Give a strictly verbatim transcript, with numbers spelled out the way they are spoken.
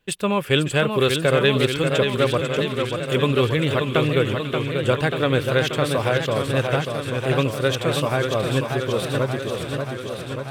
ତମ ଫିଲ୍ମଫେୟାର ପୁରସ୍କାରରେ ମିଥୁନ ଚକ୍ରବର୍ତ୍ତୀ ଏବଂ ରୋହିଣୀ ହଟ୍ଟଙ୍ଗଡ଼ି ଯଥାକ୍ରମେ ଶ୍ରେଷ୍ଠ ସହାୟକ ଅଭିନେତା ଏବଂ ଶ୍ରେଷ୍ଠ ସହାୟକ ଅଭିନେତ୍ରୀ ପୁରସ୍କାର ଜିତିଥିଲେ।